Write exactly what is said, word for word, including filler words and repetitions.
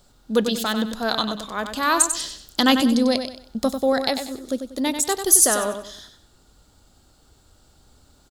would be fun to put on the podcast, and I can do it before every, like the next episode.